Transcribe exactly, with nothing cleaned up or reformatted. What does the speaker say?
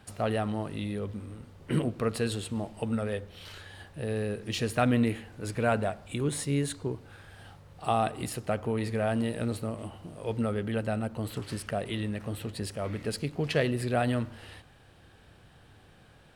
Stavljamo i u procesu smo obnove višestambenih zgrada i u Sisku, a isto tako izgradnje, odnosno obnove bila dana konstrukcijska ili nekonstrukcijska obiteljskih kuća ili izgradnjom